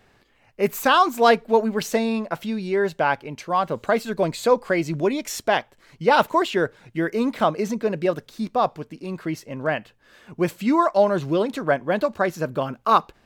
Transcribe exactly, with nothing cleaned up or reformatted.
It sounds like what we were saying a few years back in Toronto. Prices are going so crazy. What do you expect? Yeah, of course, your, your income isn't going to be able to keep up with the increase in rent. With fewer owners willing to rent, rental prices have gone up